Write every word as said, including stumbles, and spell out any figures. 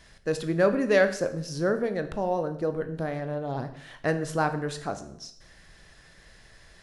There's to be nobody there except Missus Irving and Paul and Gilbert and Diana and I, and Miss Lavender's cousins.